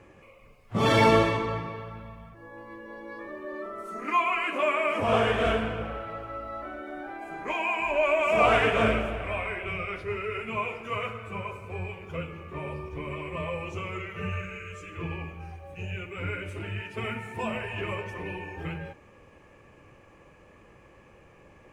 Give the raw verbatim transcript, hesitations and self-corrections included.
Feier trunken,